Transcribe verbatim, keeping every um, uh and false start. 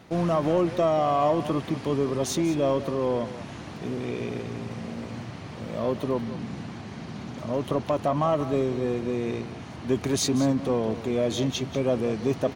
Una volta a otro tipo de Brasil, a otro, eh, a otro, a otro patamar de, de, de, de crescimento que a gente espera de, desta